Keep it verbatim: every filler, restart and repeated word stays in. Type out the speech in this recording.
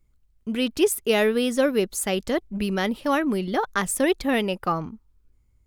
British এয়াৰৱেইজৰ ৱেবছাইটত বিমান সেৱাৰ মূল্য আচৰিত ধৰণে কম।